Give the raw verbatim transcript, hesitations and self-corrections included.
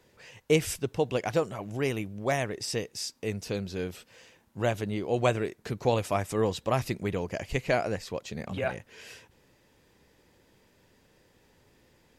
if the public, I don't know really where it sits in terms of revenue or whether it could qualify for us, but I think we'd all get a kick out of this watching it on yeah. here.